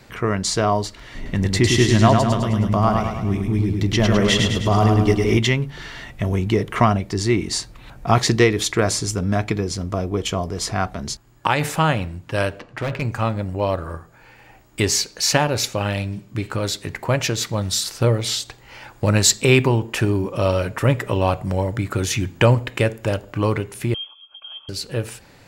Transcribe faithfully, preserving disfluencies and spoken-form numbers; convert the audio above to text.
occur in cells, in the, in the tissues, tissues, and ultimately in the body. We, we get degeneration of the body, we get aging, and we get chronic disease. Oxidative stress is the mechanism by which all this happens. I find that drinking Kangen water is satisfying because it quenches one's thirst. One is able to uh, drink a lot more because you don't get that bloated feeling as if